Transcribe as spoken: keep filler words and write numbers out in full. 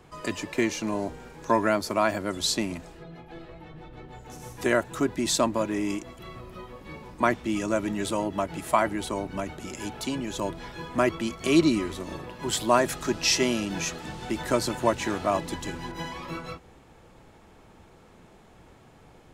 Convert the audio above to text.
educational programs that I have ever seen. There could be somebody, might be eleven years old, might be five years old, might be eighteen years old, might be eighty years old, whose life could change because of what you're about to do.